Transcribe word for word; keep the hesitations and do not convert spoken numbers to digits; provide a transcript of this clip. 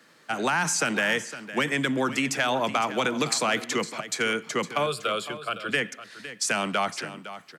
Uh, last Sunday, last Sunday went into more went detail into more about detail what it looks about like, to, op- to, to oppose those who contradict sound doctrine.